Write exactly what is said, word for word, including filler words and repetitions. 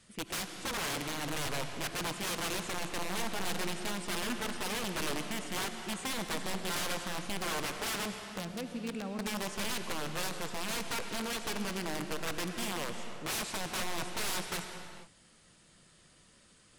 Si caso alguien nuevo, la policía realiza en este momento una revisión sobre el personal del edificio y cientos de empleados han sido evacuados tras recibir la orden de salir con los brazos en alto y no hacer movimientos repentinos. Washington, Estados Unidos.